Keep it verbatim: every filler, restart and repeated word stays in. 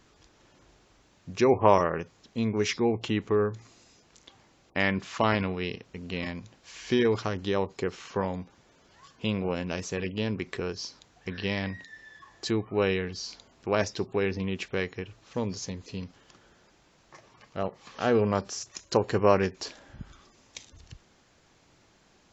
Joe Hart, English goalkeeper. And finally, again, Phil Jagielka from England. I said again because, again, two players, the last two players in each packet from the same team. Well, I will not talk about it